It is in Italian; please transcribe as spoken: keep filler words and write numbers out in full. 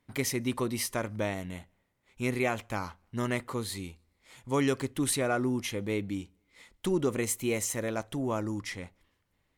Anche se dico di star bene, in realtà non è così. Voglio che tu sia la luce, baby. Tu dovresti essere la tua luce.